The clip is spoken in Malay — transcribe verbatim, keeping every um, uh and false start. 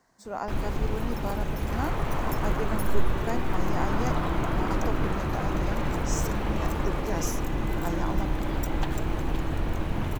Surah Al-Kafirun ni para pendengar ada menyebutkan ayat-ayat atau pernyataan yang sangat tegas. Ayat Allah